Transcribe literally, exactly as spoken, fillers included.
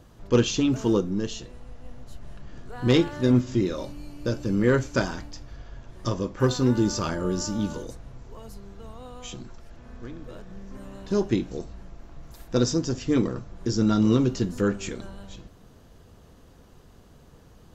but a shameful admission. Make them feel that the mere fact of a personal desire is evil. Tell people that a sense of humor is an unlimited virtue.